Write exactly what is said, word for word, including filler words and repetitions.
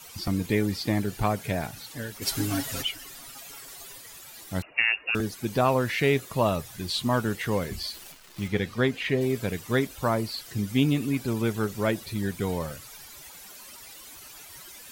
It's on the Daily Standard Podcast. Eric, it's been my pleasure. Our sponsor is the Dollar Shave Club, the smarter choice. You get a great shave at a great price, conveniently delivered right to your door.